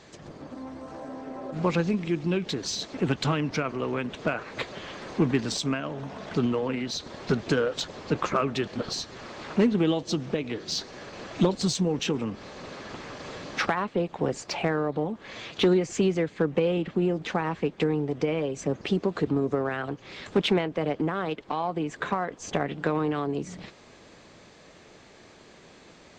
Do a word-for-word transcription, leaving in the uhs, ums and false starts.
What I think you'd notice if a time traveller went back would be the smell, the noise, the dirt, the crowdedness. I think there'd be lots of beggars, lots of small children. Traffic was terrible. Julius Caesar forbade wheeled traffic during the day so people could move around, which meant that at night all these carts started going on these